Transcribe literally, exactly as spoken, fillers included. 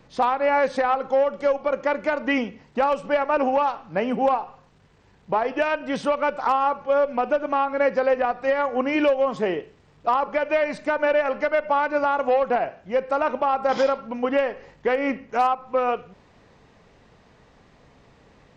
सानिया सियालकोट के ऊपर कर कर दी, क्या उस पर अमल हुआ? नहीं हुआ। भाईजान, जिस वक्त आप मदद मांगने चले जाते हैं उन्हीं लोगों से, आप कहते हैं इसका मेरे हल्के में पांच हजार वोट है, ये तलख बात है। फिर अब मुझे कहीं आप